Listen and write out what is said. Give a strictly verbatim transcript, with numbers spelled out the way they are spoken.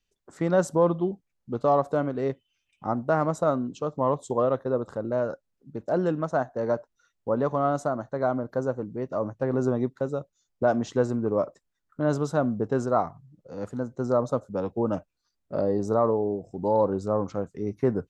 في ناس برضو بتعرف تعمل ايه، عندها مثلا شويه مهارات صغيره كده بتخليها بتقلل مثلا احتياجاتها. وليكن انا مثلا محتاج اعمل كذا في البيت، او محتاج لازم اجيب كذا، لا مش لازم دلوقتي. في ناس مثلا بتزرع، آه، في ناس بتزرع مثلا في بلكونه، آه، يزرع له خضار، يزرع له مش عارف ايه كده.